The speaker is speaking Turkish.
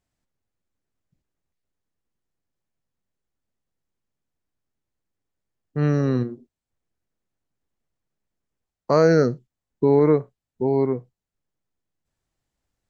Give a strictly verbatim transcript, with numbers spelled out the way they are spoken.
Hmm, aynen. Doğru. Doğru.